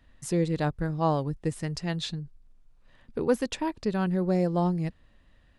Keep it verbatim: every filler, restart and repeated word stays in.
deserted Upper Hall with this intention, but was attracted on her way along it